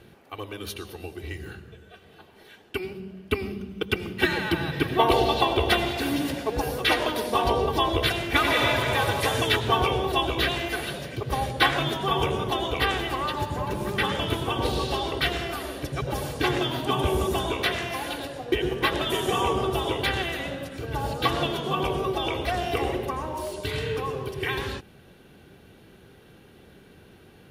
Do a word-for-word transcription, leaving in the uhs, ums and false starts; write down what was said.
I'm a minister from over here.